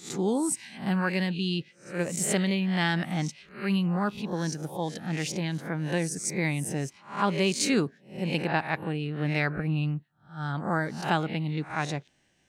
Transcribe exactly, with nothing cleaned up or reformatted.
tools, and we're going to be sort of disseminating them and bringing more people into the fold to understand from those experiences how they too can think about equity when they're bringing um, or developing a new project.